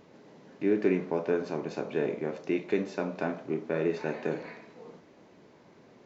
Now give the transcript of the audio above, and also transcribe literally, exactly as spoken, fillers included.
due to the importance of the subject you have taken some time to prepare this letter